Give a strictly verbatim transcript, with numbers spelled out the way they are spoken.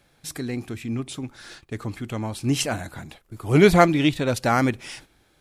Das Gelenk durch die Nutzung der Computermaus nicht anerkannt. Begründet haben die Richter das damit,